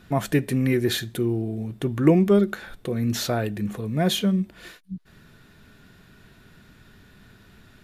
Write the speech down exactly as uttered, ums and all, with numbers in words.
με αυτή την είδηση του, του Bloomberg, το Inside Information.